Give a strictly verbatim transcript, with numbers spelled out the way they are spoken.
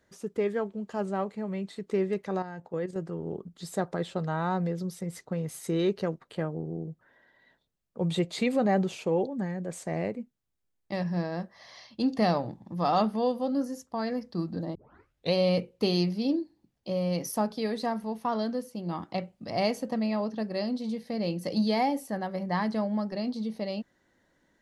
Você teve algum casal que realmente teve aquela coisa do, de se apaixonar mesmo sem se conhecer, que é o, que é o objetivo, né, do show, né, da série? Aham. Então, vou, vou, vou nos spoiler tudo, né? É, teve, é, só que eu já vou falando assim, ó. É, essa também é outra grande diferença. E essa, na verdade, é uma grande diferença